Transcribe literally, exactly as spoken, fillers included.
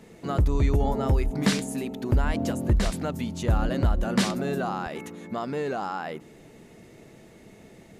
Now do you wanna with me sleep tonight? Just the czas na bicie, ale nadal mamy light, mamy light.